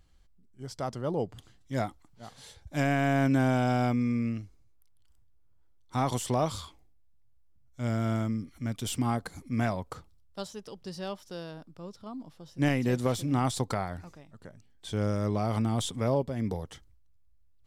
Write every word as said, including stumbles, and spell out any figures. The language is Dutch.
Je staat er wel op. Ja. ja. En um, hagelslag um, met de smaak melk. Was dit op dezelfde boterham? Of was dit nee, dit was naast elkaar. Oké. Okay. Okay. Ze lagen naast, wel op één bord.